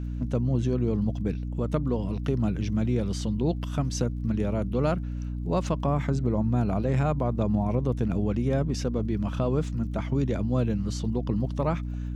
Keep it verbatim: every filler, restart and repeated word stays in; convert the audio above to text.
تموز يوليو المقبل، وتبلغ القيمة الإجمالية للصندوق خمسة مليارات دولار. وافق حزب العمال عليها بعد معارضة أولية بسبب مخاوف من تحويل أموال للصندوق المقترح